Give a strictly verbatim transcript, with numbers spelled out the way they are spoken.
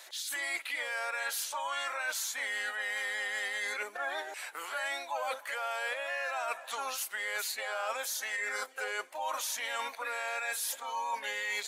Si quieres hoy recibirme, vengo a caer a tus pies y a decirte por siempre eres tú mismo.